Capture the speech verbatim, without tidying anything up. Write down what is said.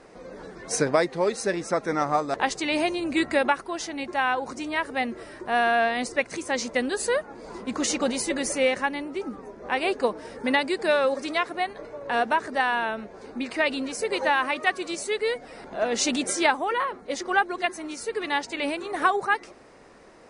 Zerbait hoiz, zer izaten ahal? Astelehen guk Barkosen eta Urdinarben uh, inspektriz agiten duzu, ikusiko dizugu ze erranen din, ageiko. Mena guk uh, Urdinarben uh, bar da bilkua egin dizugu eta haitatu dizugu uh, segitzia hola, eskola blokatzen dizugu, mena astelehen haurak